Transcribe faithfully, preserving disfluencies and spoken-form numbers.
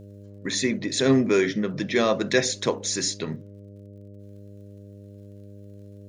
received its own version of the Java desktop system.